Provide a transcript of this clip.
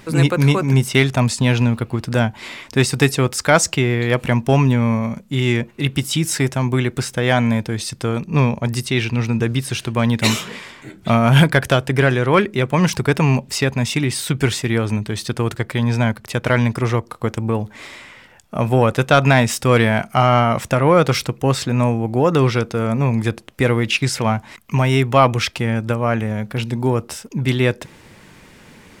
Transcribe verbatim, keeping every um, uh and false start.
М- метель там снежную какую-то, да. То есть вот эти вот сказки я прям помню, и репетиции там были постоянные, то есть это, ну, от детей же нужно добиться, чтобы они там э, как-то отыграли роль. Я помню, что к этому все относились суперсерьезно, то есть это вот как, я не знаю, как театральный кружок какой-то был. Вот, это одна история. А второе, то, что после Нового года уже, это, ну, где-то первые числа, моей бабушке давали каждый год билет